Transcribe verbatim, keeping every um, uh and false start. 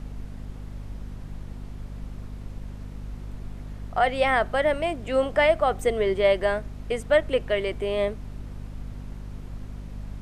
और यहाँ पर हमें जूम का एक ऑप्शन मिल जाएगा, इस पर क्लिक कर लेते हैं।